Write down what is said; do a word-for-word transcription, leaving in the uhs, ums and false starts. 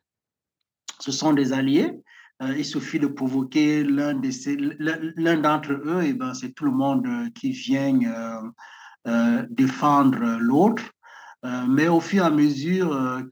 Ce sont des alliés. Euh, il suffit de provoquer l'un de ces, l'un d'entre eux, et ben c'est tout le monde qui vient euh, euh, défendre l'autre. Euh, mais au fur et à mesure euh,